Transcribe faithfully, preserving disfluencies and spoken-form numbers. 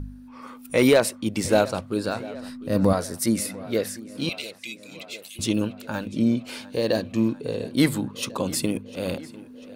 Uh, yes, he deserves appraisal, uh, but as it is, yes, he that do good should continue, and he uh, that do uh, evil should continue. Uh,